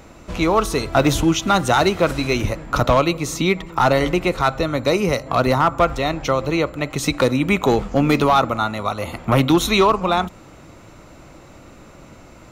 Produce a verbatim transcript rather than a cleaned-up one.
की ओर से अधिसूचना जारी कर दी गई है। खतौली की सीट आरएलडी के खाते में गई है और यहां पर जयंत चौधरी अपने किसी करीबी को उम्मीदवार बनाने वाले हैं। वहीं दूसरी ओर मुलायम